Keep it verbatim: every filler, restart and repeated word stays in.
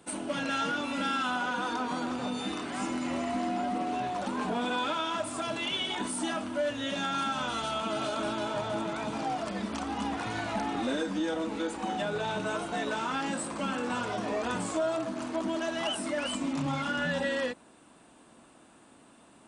palabras para salirse a pelear. Le dieron tres puñaladas de la espalda al corazón, como le decía su madre.